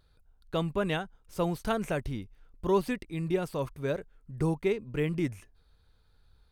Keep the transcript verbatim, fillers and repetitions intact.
कंपन्या संस्थांसाठी प्रोसिट India software Dhoke ब्रेंडीज्